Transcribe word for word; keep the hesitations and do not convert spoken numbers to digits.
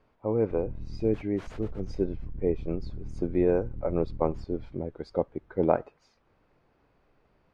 However, surgery is still considered for patients with severe unresponsive microscopic colitis.